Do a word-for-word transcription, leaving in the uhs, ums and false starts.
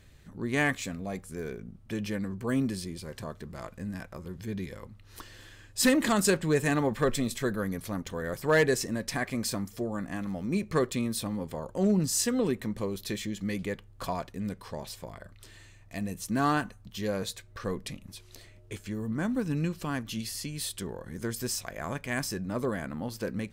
reaction, like the degenerative brain disease I talked about in that other video. Same concept with animal proteins triggering inflammatory arthritis. In attacking some foreign animal meat proteins, some of our own similarly composed tissues may get caught in the crossfire. And it's not just proteins. If you remember the new five G C story, there's this sialic acid in other animals that make